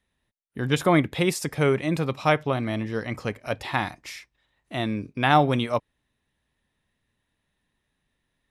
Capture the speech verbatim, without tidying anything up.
You're just going to paste the code into the pipeline manager and click attach. And now when you up